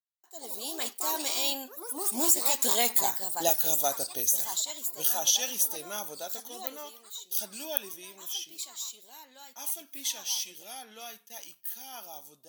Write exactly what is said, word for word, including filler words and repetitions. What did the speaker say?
הלוויים הייתה מעין מוזיקת רקע להקרבת הפסח, וכאשר הסתיימה עבודת הקורבנות, חדלו הלוויים לשיר. אף על פי שהשירה לא הייתה עיקר העבודה